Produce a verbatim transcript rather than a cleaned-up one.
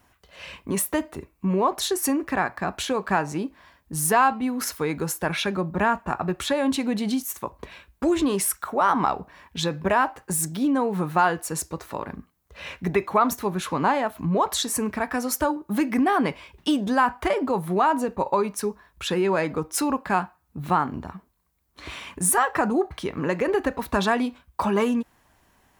Niestety, młodszy syn Kraka przy okazji zabił swojego starszego brata, aby przejąć jego dziedzictwo. Później skłamał, że brat zginął w walce z potworem. Gdy kłamstwo wyszło na jaw, młodszy syn Kraka został wygnany i dlatego władzę po ojcu przejęła jego córka Wanda. Za kadłubkiem legendę tę powtarzali kolejni